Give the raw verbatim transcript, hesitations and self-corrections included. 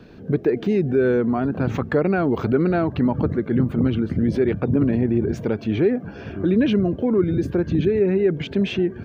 بالتأكيد معناتها فكرنا وخدمنا، وكما قلت لك اليوم في المجلس الوزاري قدمنا هذه الاستراتيجية اللي نجم نقولوا الاستراتيجية هي باش تمشي